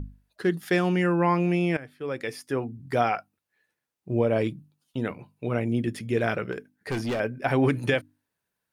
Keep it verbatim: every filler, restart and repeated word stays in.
could fail me or wrong me, I feel like I still got what I, you know, what I needed to get out of it. Because yeah, I would definitely